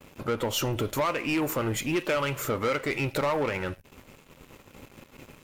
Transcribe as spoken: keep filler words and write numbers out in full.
Wurdt al sûnt de twadde iuw fan ús iertelling ferwurke yn trouringen.